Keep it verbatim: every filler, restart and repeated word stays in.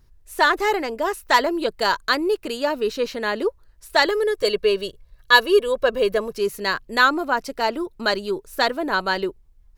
సాధారణంగా స్థలం యొక్క అన్ని క్రియా విశేషణాలు స్థలమును తెలిపేవి, అవి రూపభేదము చేసిన నామవాచకాలు మరియు సర్వనామాలు.